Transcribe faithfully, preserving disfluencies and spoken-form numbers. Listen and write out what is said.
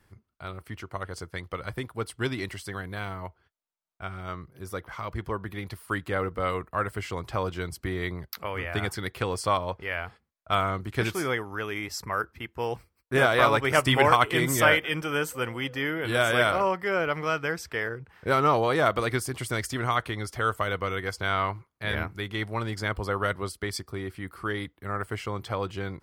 on a future podcast, I think. But I think what's really interesting right now um, is like how people are beginning to freak out about artificial intelligence being oh, yeah. the thing that's going to kill us all. Yeah. Um, because Especially it's like really smart people. Yeah, yeah, like have Stephen more Hawking insight yeah. into this than we do, and yeah, it's like, yeah. oh, good, I'm glad they're scared. Yeah, no, well, yeah, but like it's interesting. Like Stephen Hawking is terrified about it, I guess now. And yeah. they gave one of the examples I read was basically if you create an artificial intelligent